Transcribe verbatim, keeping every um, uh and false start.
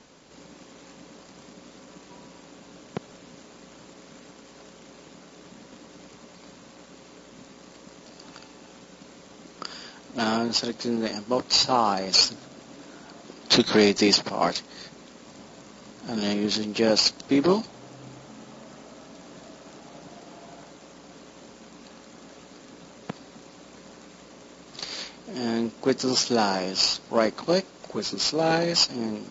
Now selecting the about size to create this part, and then using just people. And quickly slice, right click, quickly slice, and